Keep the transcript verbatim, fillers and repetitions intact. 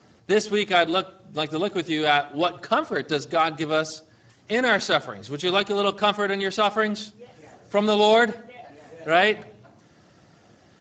This week I'd look, like to look with you at what comfort does God give us in our sufferings. Would you like a little comfort in your sufferings? Yes. From the Lord? Yes. Right?